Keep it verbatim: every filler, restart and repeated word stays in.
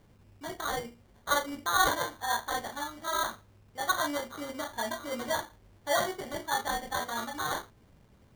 ไม่ไปเอาอีป้าไปจากห้องข้าแล้วก็เอาเงินคืนมาขายเมื่อคืนมาด้วยแล้วรู้สึกไม่พอใจในการมาไม่มา